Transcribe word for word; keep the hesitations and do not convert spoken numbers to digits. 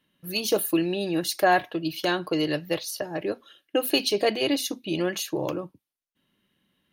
Viso fulmineo scarto di fianco dell'avversario lo fece cadere supino al suolo.